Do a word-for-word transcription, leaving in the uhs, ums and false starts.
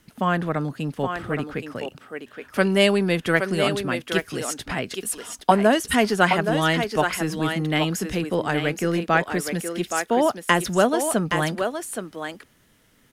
find what I'm looking for find pretty, quickly. Looking for pretty quickly. From there, we move directly there, onto my gift list pages. List on those pages, I have lined pages, boxes have lined with names boxes of people I regularly buy Christmas gifts for, as well as some blank